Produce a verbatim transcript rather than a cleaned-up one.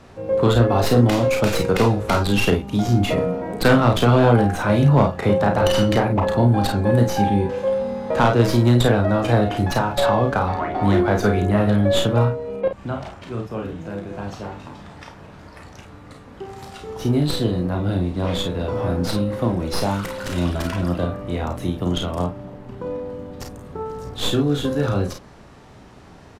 蒲生保鲜膜戳几个洞，防止水滴进去。蒸好之后要冷藏一会儿，可以大大增加你脱模成功的几率。他对今天这两道菜的评价超高，你也快做给你爱的人吃吧。那又做了一道一个大虾。今天是男朋友一定要吃的黄金凤尾虾，没有男朋友的也要自己动手哦。食物是最好的。